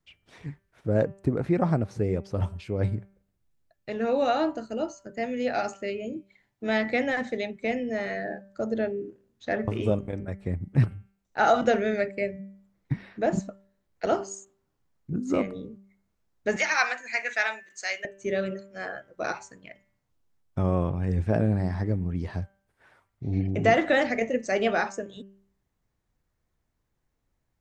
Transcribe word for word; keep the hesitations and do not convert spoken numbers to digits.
فبتبقى في راحة نفسية بصراحة شوية. اللي هو اه انت خلاص هتعمل ايه اصل يعني، ما كان في الامكان آه، قدر ال- مش عارف ايه. أفضل مما كان. آه، افضل مما كان. بس ف- خلاص بالظبط. يعني. بس دي عامة حاجة فعلا بتساعدنا كتير اوي ان احنا نبقى احسن يعني. اه هي فعلا هي حاجة مريحة. انت و عارف كمان الحاجات اللي بتساعدني ابقى احسن ايه؟